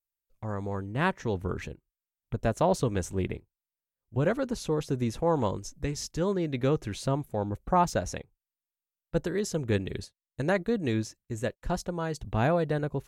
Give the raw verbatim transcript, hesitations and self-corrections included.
are a more natural version, but that's also misleading. Whatever the source of these hormones, they still need to go through some form of processing. But there is some good news, and that good news is that customized bioidentical